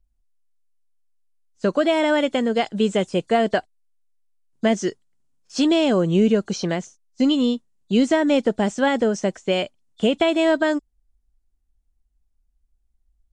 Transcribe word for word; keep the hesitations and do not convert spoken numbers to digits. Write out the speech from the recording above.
そこで現れたのがビザチェックアウト。まず、氏名を入力します。次に、ユーザー名とパスワードを作成、携帯電話番号